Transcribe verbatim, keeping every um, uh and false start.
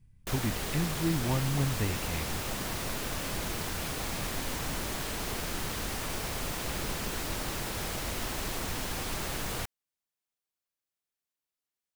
So did everyone when they came.